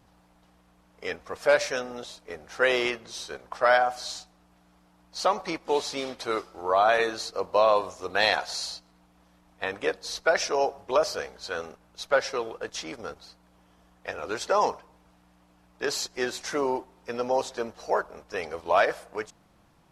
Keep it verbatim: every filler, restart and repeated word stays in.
in professions, in trades, and crafts, some people seem to rise above the mass and get special blessings and special achievements, and others don't. This is true in the most important thing of life, which